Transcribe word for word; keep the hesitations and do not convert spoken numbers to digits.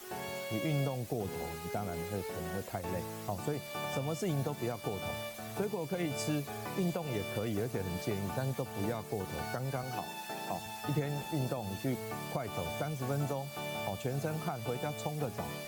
你运动过头，你当然会可能会太累。好，所以什么事情都不要过头。水果可以吃，运动也可以，而且很建议，但是都不要过头，刚刚好。好，一天运动你去快走三十分钟，哦，全身汗，回家冲个澡。